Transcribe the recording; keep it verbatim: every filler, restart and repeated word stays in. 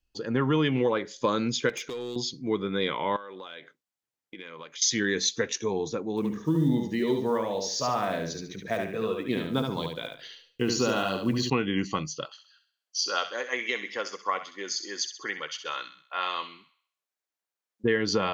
and they're really more like fun stretch goals more than they are like, you know, like serious stretch goals that will improve the overall size and compatibility, you know, nothing like that. There's, uh, we just wanted to do fun stuff. So, again, because the project is is pretty much done. Um, there's uh,